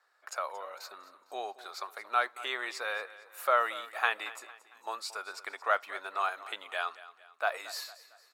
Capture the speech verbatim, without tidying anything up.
or some orbs or something. Nope, here is a furry-handed monster that's going to grab you in the night and pin you down. That is